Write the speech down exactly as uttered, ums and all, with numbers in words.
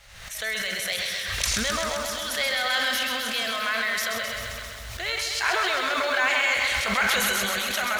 Thursday to say, remember on Tuesday the eleventh you was getting on my nerves so bitch, I don't even remember what I had for breakfast this morning. You talking about